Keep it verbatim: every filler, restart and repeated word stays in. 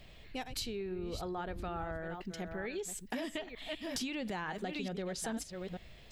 yeah, to a lot of our contemporaries. Due to that, like, you know, there were some